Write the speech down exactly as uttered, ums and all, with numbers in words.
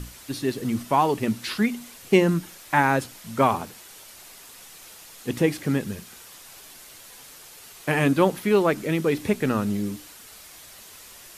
Jesus is and you followed him, treat him as God. It takes commitment. And don't feel like anybody's picking on you